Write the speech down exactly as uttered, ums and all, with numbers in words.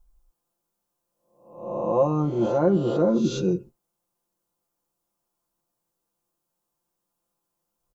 Aa, güzel güzel bir şey.